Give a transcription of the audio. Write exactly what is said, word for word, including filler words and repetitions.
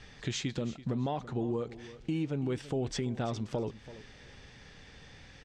because she's done remarkable work even with fourteen thousand followers.